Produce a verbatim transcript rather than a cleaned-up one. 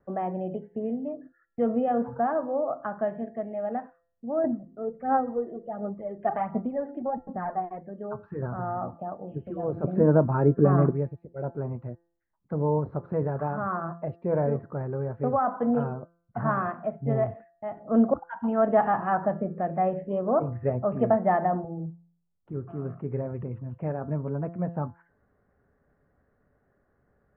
तो magnetic field जो भी है उसका वो आकर्षण करने वाला वो उसका वो क्या बोलते हैं कैपेसिटी है उसकी बहुत ज्यादा है, तो जो सबसे ज्यादा आ, है क्या क्योंकि उससे क्या वो बोलते सबसे हैं ज्यादा भारी प्लेनेट भी हाँ है, सबसे बड़ा प्लेनेट है, तो वो सबसे ज्यादा हाँ तो एस्टेरॉइड्स को हेलो या तो फिर वो अपनी आ, हाँ हाँ एस्टर मून उनको अपनी ओर जा- आकर्षित करता है, इसलिए वो उसके एग्जैक्टली पास ज्यादा मून। क्योंकि उसकी ग्रेविटेशनल। खैर आपने बोला ना कि मैं सब